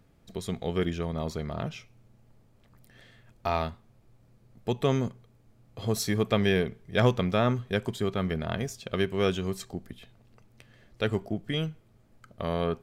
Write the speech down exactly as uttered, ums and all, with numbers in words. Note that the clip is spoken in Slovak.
spôsobom overíš, že ho naozaj máš. A potom ho si ho tam vie, ja ho tam dám, Jakub si ho tam vie nájsť a vie povedať, že ho chce kúpiť. Tak ho kúpi,